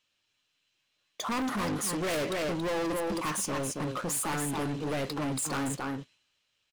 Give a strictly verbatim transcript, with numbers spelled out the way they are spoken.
Tom Hanks read The Role of Picasso and Chris Sarandon read Weinstein.